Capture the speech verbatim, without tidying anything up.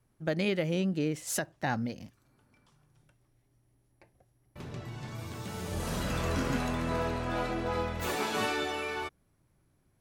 बने रहेंगे सत्ता में।